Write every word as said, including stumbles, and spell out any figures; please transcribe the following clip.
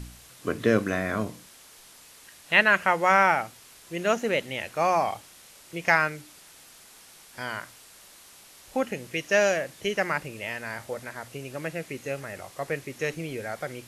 เหมือนเดิมแล้วแนะนำครับว่า Windows สิบเอ็ดเนี่ยก็มีการอ่าพูดถึงฟีเจอร์ที่จะมาถึงในอนาคตนะครับจริงๆก็ไม่ใช่ฟีเจอร์ใหม่หรอกก็เป็นฟีเจอร์ที่มีอยู่แล้วแต่มี